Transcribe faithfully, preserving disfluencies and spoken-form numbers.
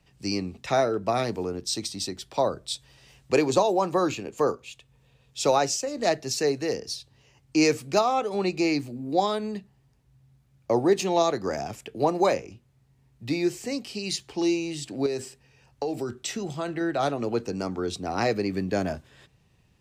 the entire Bible in its sixty-six parts. But it was all one version at first. So I say that to say this. If God only gave one original autograph one way, do you think he's pleased with over two hundred? I don't know what the number is now. I haven't even done a